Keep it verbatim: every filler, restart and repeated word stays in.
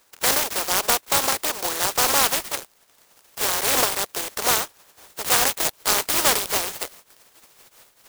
તેને જવાબ આપવા માટે બોલાવવામાં આવે છે ત્યારે મારા પેટમાં જાણે કે આંટી વળી જાય છે.